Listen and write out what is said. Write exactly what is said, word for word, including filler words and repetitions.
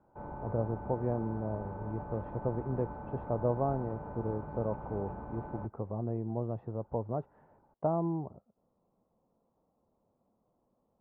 Od razu powiem, jest to Światowy Indeks Prześladowań, który co roku jest publikowany i można się zapoznać. Tam